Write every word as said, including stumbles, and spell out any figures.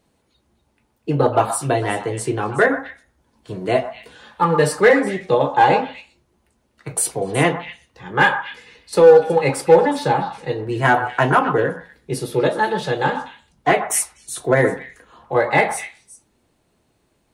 Ibabox ba natin si number? Hindi. Ang the square dito ay exponent. Tama. So, kung exponent siya, and we have a number, isusulat natin siya na x squared or x